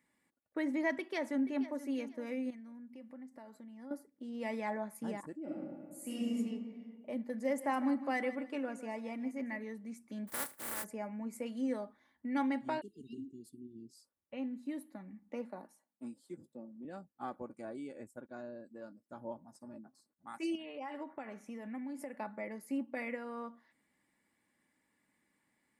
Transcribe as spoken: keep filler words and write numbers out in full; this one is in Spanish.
Pues fíjate que hace un tiempo sí, estuve viviendo un tiempo en Estados Unidos y allá lo Ah, ¿en hacía. serio? Sí, sí, sí. Entonces estaba muy padre porque lo hacía allá en escenarios distintos, lo hacía muy seguido. No me ¿Y en pagaban qué parte de Estados Unidos? en Houston, Texas. En Houston, mirá. Ah, porque ahí es cerca de, de donde estás vos, más o menos. Más o menos. Sí, algo parecido, no muy cerca, pero sí, pero